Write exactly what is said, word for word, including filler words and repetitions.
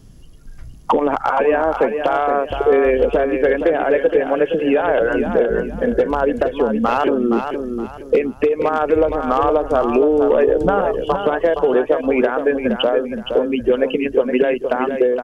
con las áreas afectadas, eh, o sea, en diferentes áreas que tenemos necesidades, en, en temas habitacional, en temas relacionados a la salud. Hay una franja de pobreza muy grande en Central, con millones quinientos mil habitantes.